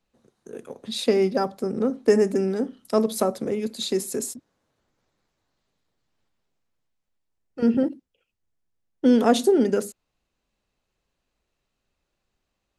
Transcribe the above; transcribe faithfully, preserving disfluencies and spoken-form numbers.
Şey yaptın mı? Denedin mi? Alıp satmayı, yurt dışı hissesi. Hı hı. Hı, açtın mı Midas?